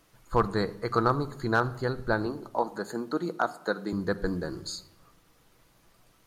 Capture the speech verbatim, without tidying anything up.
for the economic financial planning of the century after the independence.